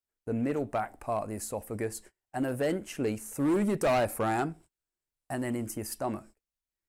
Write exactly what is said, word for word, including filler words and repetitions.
the middle back part of the esophagus, and eventually through your diaphragm and then into your stomach.